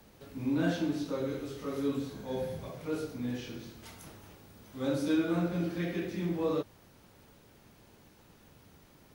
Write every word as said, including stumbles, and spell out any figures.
National struggles of oppressed nations. When Sri Lankan cricket team was